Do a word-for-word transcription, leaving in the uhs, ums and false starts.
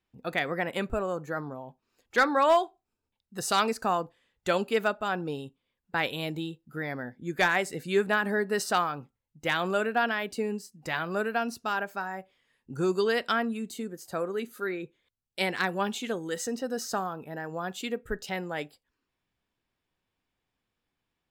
Okay, we're going to input a little drum roll. Drum roll! The song is called Don't Give Up on Me by Andy Grammer. You guys, if you have not heard this song, download it on iTunes, download it on Spotify, Google it on YouTube. It's totally free. And I want you to listen to the song and I want you to pretend like